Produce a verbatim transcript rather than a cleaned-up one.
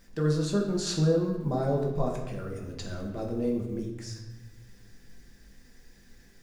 There was a certain slim, mild apothecary in the town by the name of Meeks.